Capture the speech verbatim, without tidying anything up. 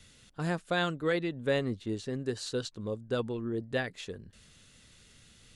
I have found great advantages in this system of double redaction.